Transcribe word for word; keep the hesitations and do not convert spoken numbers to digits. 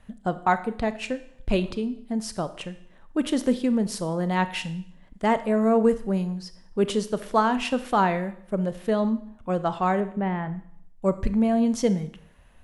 of architecture, painting, and sculpture, which is the human soul in action, that arrow with wings, which is the flash of fire from the film or the heart of man, or Pygmalion's image,